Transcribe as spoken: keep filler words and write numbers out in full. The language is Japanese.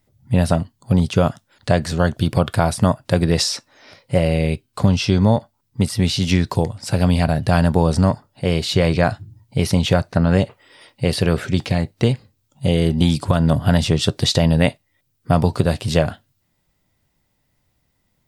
皆さん、こんにちは。Doug's Rugby Podcast のダグです。えー、今週も三菱重工相模原ダイナボーズの、えー、試合が、えー、先週あったので、えー、それを振り返って、えー、リーグワンの話をちょっとしたいので、まあ僕だけじゃ